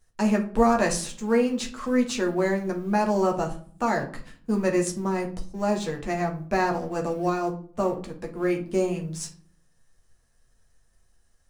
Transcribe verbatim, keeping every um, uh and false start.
I have brought a strange creature wearing the metal of a Thark, whom it is my pleasure to have battle with a wild thoat at the great games."